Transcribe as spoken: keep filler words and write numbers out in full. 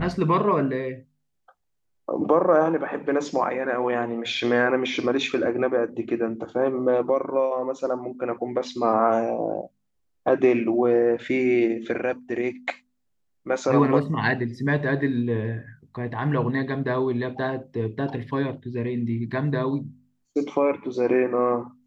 ناس لبره ولا ايه؟ بره يعني بحب ناس معينة أوي، يعني مش ما أنا مش ماليش في الأجنبي قد كده، أنت فاهم. بره مثلا ممكن أكون بسمع أديل، وفي في الراب دريك ايوه، مثلا انا برضه. بسمع عادل، سمعت عادل، آه، كانت عامله اغنيه جامده قوي اللي هي بتاعت بتاعت الفاير تو ذا رين، دي جامده قوي. سيت فاير تو ذا رين، اه.